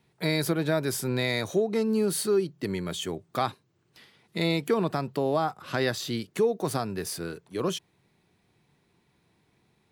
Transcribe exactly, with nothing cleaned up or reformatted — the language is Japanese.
えー、それじゃあですね、方言ニュースいってみましょうか。えー、今日の担当は林京子さんです。よろしく。